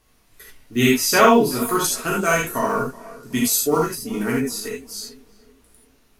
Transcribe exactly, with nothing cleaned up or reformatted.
The Excel was the first Hyundai car to be exported to the United States.